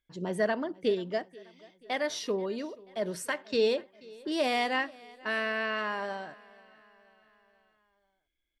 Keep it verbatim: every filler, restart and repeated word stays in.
Mas era manteiga, era shoyu, era o saquê e era a